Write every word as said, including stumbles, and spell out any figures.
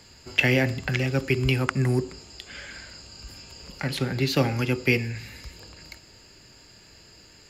ใช้อันอันแรกก็เป็นนี่ครับนูดอันส่วนอันที่สองก็จะเป็น